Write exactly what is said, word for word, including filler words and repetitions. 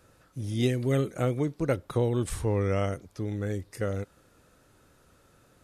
Yeah, well, uh, we put a call for uh, to make uh,